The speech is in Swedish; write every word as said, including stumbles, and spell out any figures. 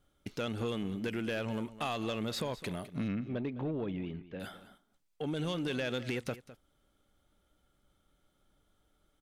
hitta en hund där du lär honom alla de här sakerna. Mm. Men det går ju inte. Om en hund är lärd att leta